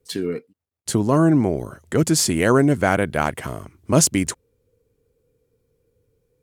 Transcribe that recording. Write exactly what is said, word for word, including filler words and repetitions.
to it. To learn more, go to Sierra Nevada dot com. Must be